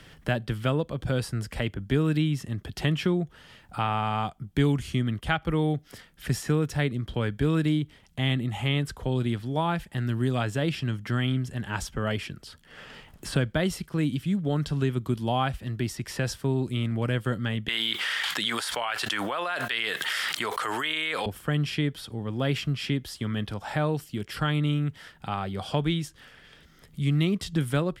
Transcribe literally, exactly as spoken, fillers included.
that develop a person's capabilities and potential, uh, build human capital, facilitate employability, and enhance quality of life and the realization of dreams and aspirations. So basically, if you want to live a good life and be successful in whatever it may be that you aspire to do well at, be it your career or friendships or relationships, your mental health, your training, uh, your hobbies, you need to develop